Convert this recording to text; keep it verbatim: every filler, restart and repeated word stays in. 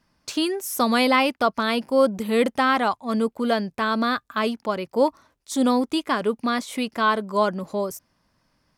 ठिन समयलाई तपाईँको दृढता र अनुकूलनतामा आइपरेको चुनौतीका रूपमा स्वीकार गर्नुहोस्।